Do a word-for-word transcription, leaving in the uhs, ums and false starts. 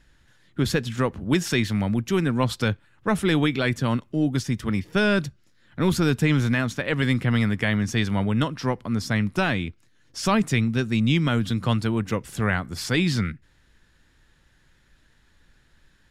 who was set to drop with Season one, will join the roster roughly a week later on August the twenty-third. And also the team has announced that everything coming in the game in Season one will not drop on the same day, citing that the new modes and content will drop throughout the season.